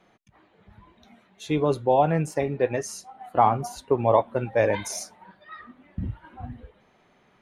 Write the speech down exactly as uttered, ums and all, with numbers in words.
She was born in Saint-Denis, France to Moroccan parents.